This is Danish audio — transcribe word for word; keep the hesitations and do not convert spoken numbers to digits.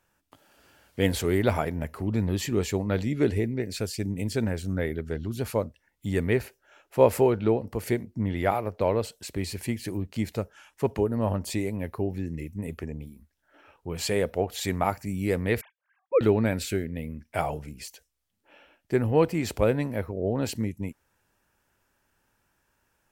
Venezuela har i den akutte nødsituation alligevel henvendt sig til den internationale valutafond I M F for at få et lån på femten milliarder dollars specifikt til udgifter forbundet med håndteringen af covid nitten-epidemien. U S A har brugt sin magt i I M F, og låneansøgningen er afvist. Den hurtige spredning af coronasmitten i